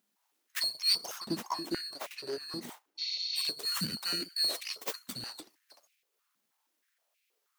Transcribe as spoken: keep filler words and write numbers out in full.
Zum Ansehen des Geländes wurde diese Idee nicht akzeptiert.